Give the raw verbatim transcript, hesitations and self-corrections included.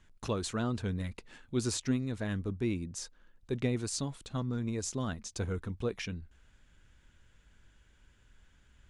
Close round her neck was a string of amber beads that gave a soft, harmonious light to her complexion.